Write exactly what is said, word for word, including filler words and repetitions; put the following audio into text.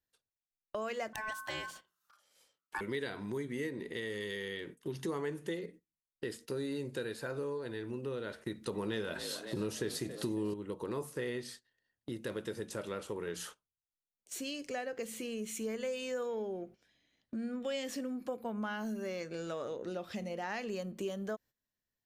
Hola, ¿cómo estás? Pues mira, muy bien. Eh, últimamente estoy interesado en el mundo de las criptomonedas. No sé si tú lo conoces y te apetece charlar sobre eso. Sí, claro que sí. Sí, he leído, mm, voy a decir un poco más de lo, lo general y entiendo.